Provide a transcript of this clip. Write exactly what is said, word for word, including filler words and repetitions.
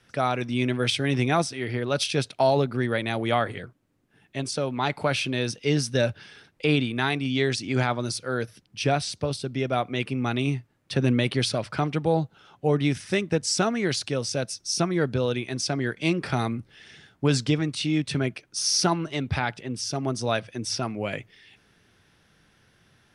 God or the universe or anything else that you're here. Let's just all agree right now we are here. And so my question is, is the eighty, ninety years that you have on this earth just supposed to be about making money to then make yourself comfortable? Or do you think that some of your skill sets, some of your ability, and some of your income was given to you to make some impact in someone's life in some way?